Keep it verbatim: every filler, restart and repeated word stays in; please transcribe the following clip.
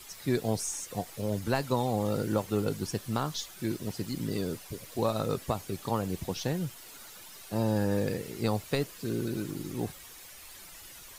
que en, en, en blaguant euh, lors de, de cette marche, qu'on s'est dit mais euh, pourquoi euh, pas Fécamp l'année prochaine. Euh, et en fait, euh,